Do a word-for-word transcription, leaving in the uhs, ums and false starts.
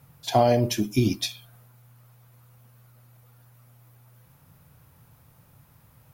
Time to eat.